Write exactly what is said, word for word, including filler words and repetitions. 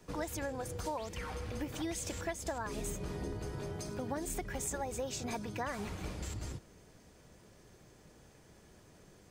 Glycerin was cold and refused to crystallize. But once the crystallization had begun,